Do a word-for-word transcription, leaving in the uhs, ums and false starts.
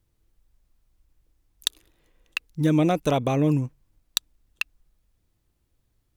Nya mana tara balonu.